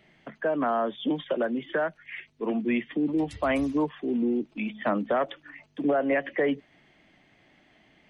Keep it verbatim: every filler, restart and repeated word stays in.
Ka nahazo salamisa roa ambin'ny folo faingo folo isanjato tonga niatrika